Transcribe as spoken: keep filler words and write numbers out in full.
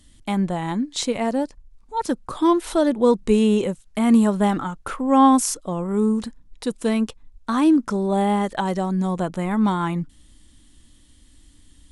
And then, she added, what a comfort it will be if any of them are cross or rude, to think, I'm glad I don't know that they're mine.